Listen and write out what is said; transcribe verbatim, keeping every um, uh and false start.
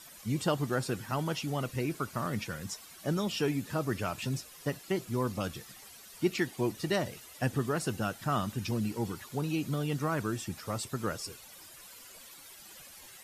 You tell Progressive how much you want to pay for car insurance, and they'll show you coverage options that fit your budget. Get your quote today at Progressive dot com to join the over twenty-eight million drivers who trust Progressive.